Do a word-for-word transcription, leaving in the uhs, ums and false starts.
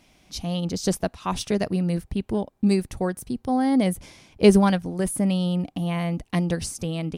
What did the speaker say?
change. It's just the posture that we move people, move towards people in is, is one of listening and understanding.